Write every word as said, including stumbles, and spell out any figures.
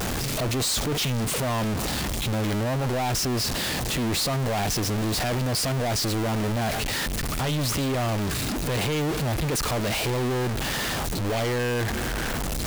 of just switching from, you know, your normal glasses to your sunglasses, and just having those sunglasses around your neck. I use the um, the Hay, I think it's called the Hayward wire